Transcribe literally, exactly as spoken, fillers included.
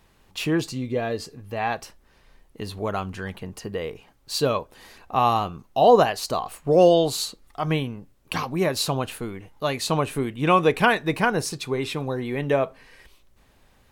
cheers to you guys. That is what I'm drinking today. So, um, all that stuff, rolls. I mean, God, we had so much food, like so much food. You know, the kind, the kind of situation where you end up